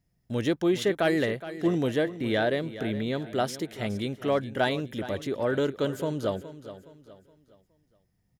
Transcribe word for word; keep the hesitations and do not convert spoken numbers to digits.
म्हजे पयशे काडले, पूण म्हज्या TRM premium plastic hanging cloth drying क्लिपाची order confirm जावंक